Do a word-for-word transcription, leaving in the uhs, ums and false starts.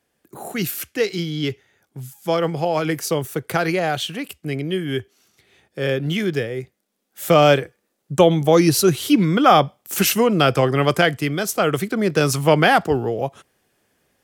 skifte i vad de har liksom för karriärsriktning nu, eh, New Day. För de var ju så himla försvunna ett tag när de var tag teammästare. Då fick de ju inte ens vara med på Raw.